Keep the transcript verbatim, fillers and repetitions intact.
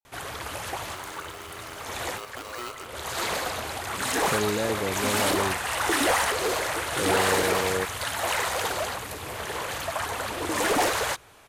ثلاجة الله عليك.